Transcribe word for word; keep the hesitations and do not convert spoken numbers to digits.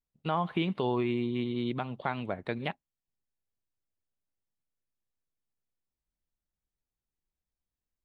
Nó khiến tôi băn khoăn và cân nhắc.